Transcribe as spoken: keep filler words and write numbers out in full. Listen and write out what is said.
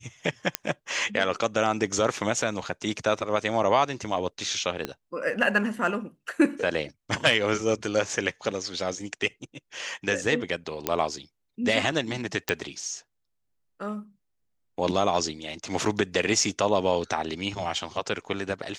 يعني لو قدر عندك ظرف مثلا وخدتيك تلات اربع ايام ورا بعض، انت ما قبضتيش الشهر ده. لا ده انا هدفع لهم. سلام. ايوه بالظبط، لا سلام خلاص مش عايزينك تاني. ده ازاي بجد والله العظيم؟ ده مش عارفه. اهانه لمهنه التدريس. اه. والله العظيم، يعني انت المفروض بتدرسي طلبه وتعلميهم عشان خاطر كل ده بألف